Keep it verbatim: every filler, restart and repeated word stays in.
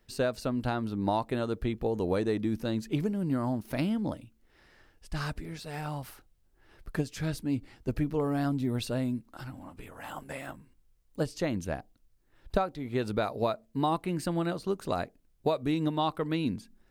yourself sometimes mocking other people, the way they do things, even in your own family. Stop yourself. Because trust me, the people around you are saying, I don't want to be around them. Let's change that. Talk to your kids about what mocking someone else looks like, what being a mocker means.